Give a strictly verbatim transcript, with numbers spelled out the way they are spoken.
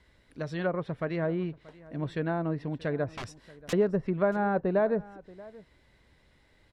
La señora Rosa Farías ahí, emocionada, nos dice muchas gracias. Taller de Silvana Telares.